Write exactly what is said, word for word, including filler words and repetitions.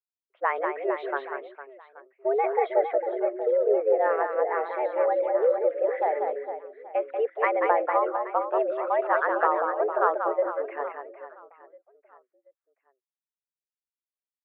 kleinen Kühlschrank. هناك شاشة تمثل لزراعة الأعشاب والحديث في الخارج. Es gibt einen Balkon, auf dem ich Kräuter anbauen und draußen sitzen kann.